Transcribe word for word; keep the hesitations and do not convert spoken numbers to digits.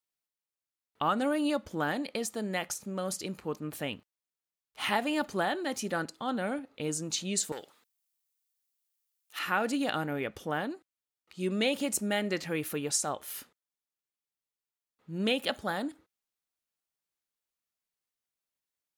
Honoring your plan is the next most important thing. Having a plan that you don't honor isn't useful. How do you honor your plan? You make it mandatory for yourself. Make a plan.